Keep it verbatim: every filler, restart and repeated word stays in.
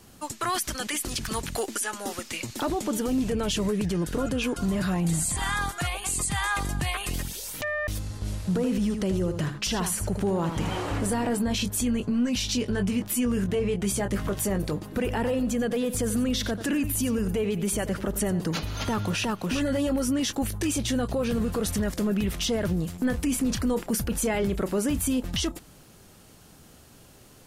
Просто натисніть кнопку «Замовити». Або подзвоніть до нашого відділу продажу негайно. Bayview Toyota. Час купувати. Зараз наші ціни нижчі на два цілих дев'ять десятих відсотка. При оренді надається знижка три цілих дев'ять десятих відсотка. Також, також ми надаємо знижку в тисячу на кожен використаний автомобіль в червні. Натисніть кнопку «Спеціальні пропозиції», щоб